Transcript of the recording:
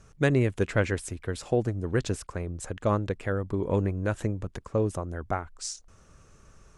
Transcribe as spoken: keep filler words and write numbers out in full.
Many of the treasure seekers holding the richest claims had gone to Caribou owning nothing but the clothes on their backs.